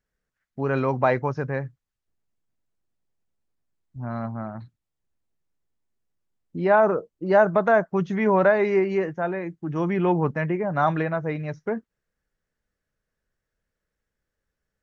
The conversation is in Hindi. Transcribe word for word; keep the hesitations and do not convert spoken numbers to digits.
पूरे लोग बाइकों से थे। हाँ हाँ। यार, यार पता है कुछ भी हो रहा है, ये ये साले जो भी लोग होते हैं, ठीक है, नाम लेना सही नहीं है इस पे।